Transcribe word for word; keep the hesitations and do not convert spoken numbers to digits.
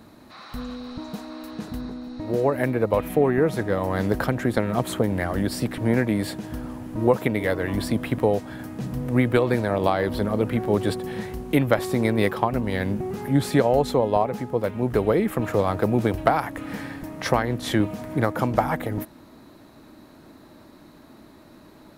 War ended about four years ago, and the country's on an upswing now. You see communities working together. You see people rebuilding their lives and other people just investing in the economy. And you see also a lot of people that moved away from Sri Lanka moving back, trying to, you know, come back and